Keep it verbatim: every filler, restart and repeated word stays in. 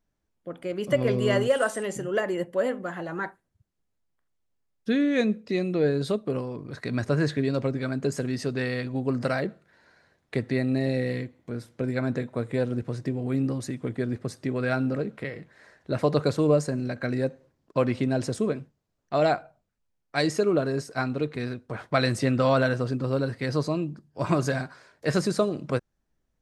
Porque viste que el día a Uh, día lo hace en el celular y después vas a la Mac. sí, entiendo eso, pero es que me estás describiendo prácticamente el servicio de Google Drive que tiene pues prácticamente cualquier dispositivo Windows y cualquier dispositivo de Android, que las fotos que subas en la calidad original se suben. Ahora, hay celulares Android que pues valen cien dólares, doscientos dólares, que esos son, o sea, esos sí son pues